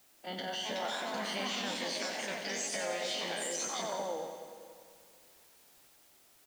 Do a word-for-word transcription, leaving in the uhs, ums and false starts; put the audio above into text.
Industrial application of destructive distillation is coal.